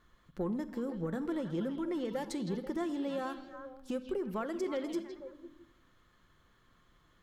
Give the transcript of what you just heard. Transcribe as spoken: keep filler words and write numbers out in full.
பொண்ணுக்கு உடம்புல எலும்புன்னு ஏதாச்சும் இருக்குதா இல்லையா? எப்படி வளைஞ்சு நெளிஞ்சு